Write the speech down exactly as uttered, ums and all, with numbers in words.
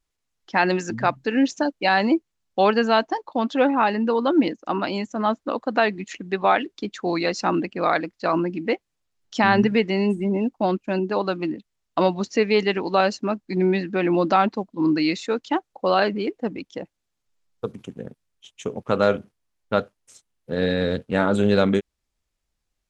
Kendimizi kaptırırsak yani orada zaten kontrol halinde olamayız. Ama insan aslında o kadar güçlü bir varlık ki çoğu yaşamdaki varlık canlı gibi Hı hı. kendi bedenin zihninin kontrolünde olabilir. Ama bu seviyelere ulaşmak günümüz böyle modern toplumunda yaşıyorken kolay değil tabii ki. Tabii ki de. Çok, o kadar dikkat, e, yani az önceden beri